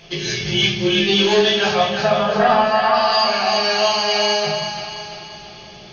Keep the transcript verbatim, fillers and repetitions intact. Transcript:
في كل يوم خمسة مرات